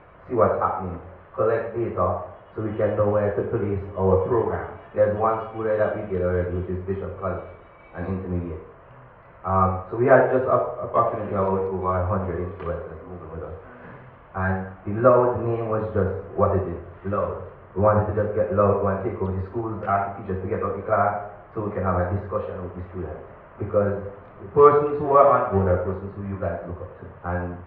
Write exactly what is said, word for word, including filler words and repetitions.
see what's happening, collect data, so we can know where to place our programs. There's one school there that we did already, which is Bishop College, an intermediate. Um, so we had just up, approximately about over one hundred influencers moving with us. And the Loud name was just what it is, Loud. We wanted to just get Loud, we want to take over the schools, ask the teachers to get out the class, so we can have a discussion with the students. Because the persons who are on board are persons who you guys look up to. And